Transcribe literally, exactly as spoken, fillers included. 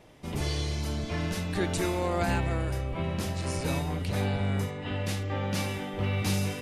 Couture ever, just don't care.